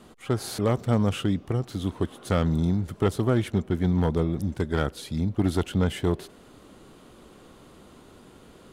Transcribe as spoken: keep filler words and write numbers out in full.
Przez lata naszej pracy z uchodźcami wypracowaliśmy pewien model integracji, który zaczyna się od